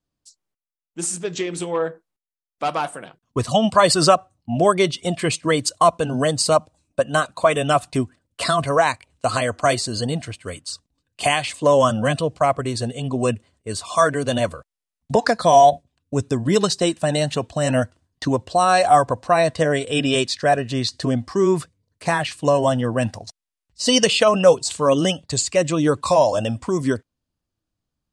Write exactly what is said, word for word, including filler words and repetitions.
This has been James Orr. Bye-bye for now. With home prices up, mortgage interest rates up, and rents up, but not quite enough to counteract the higher prices and interest rates, cash flow on rental properties in Inglewood is harder than ever. Book a call with the Real Estate Financial Planner to apply our proprietary eighty-eight strategies to improve cash flow on your rentals. See the show notes for a link to schedule your call and improve your